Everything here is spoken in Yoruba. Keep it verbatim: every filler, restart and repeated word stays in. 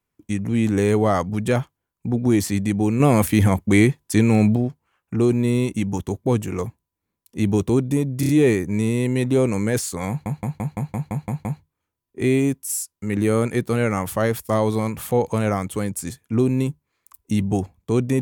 ìlú ilẹ̀ wa Àbújá. Gbogbo èsì ìdìbò náà fi hàn pé Tinubu ló ní ìbò tó pọ̀ jùlọ, ìbò tó dín díẹ̀ ní mílíọ̀nù mẹ́sàn-án eight million eight hundred five thousand four hundred twenty ló ní, ìbò tó dín